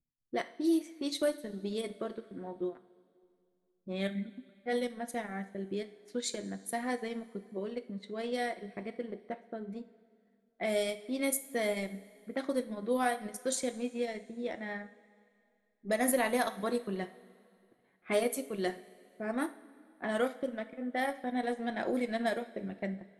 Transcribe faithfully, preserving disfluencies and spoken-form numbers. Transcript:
لا، في في شوية سلبيات برضو في الموضوع. يعني لما نتكلم مثلا عن سلبيات السوشيال نفسها، زي ما كنت بقولك من شوية، الحاجات اللي بتحصل دي، آه في ناس آه بتاخد الموضوع ان السوشيال ميديا دي انا بنزل عليها اخباري كلها، حياتي كلها، فاهمة؟ انا رحت المكان ده فانا لازم أنا اقول ان انا رحت المكان ده.